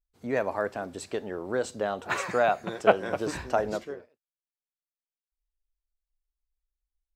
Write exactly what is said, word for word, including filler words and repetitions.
you have a hard time just getting your wrist down to the strap to just tighten up.